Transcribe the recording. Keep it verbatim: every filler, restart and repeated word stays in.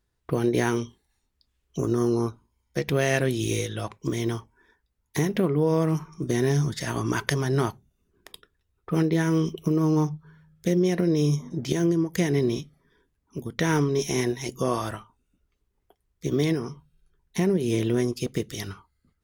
twon dyang onongo pe twero yer lok meno, ento lworo bene ocako make manok. Twon dyang onongo pe mito ni dyangi mukene ni gutam ni en egoro. Pi meno en oyer lweny ki pipino.